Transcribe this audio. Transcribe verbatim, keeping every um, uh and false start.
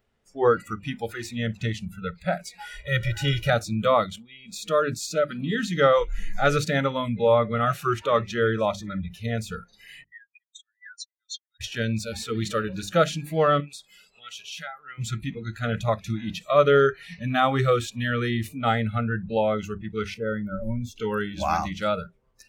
for for people facing amputation for their pets, amputee cats and dogs. We started seven years ago as a standalone blog when our first dog, Jerry, lost a limb to cancer. Questions, so we started discussion forums, launched a chat room so people could kind of talk to each other, and now we host nearly nine hundred blogs where people are sharing their own stories wow. with each other.